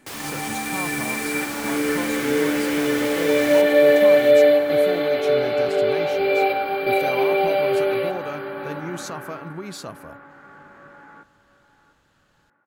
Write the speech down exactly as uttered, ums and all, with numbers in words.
such as car parks and across the U S Canada border multiple times before reaching their destinations. If there are problems at the border, then you suffer and we suffer.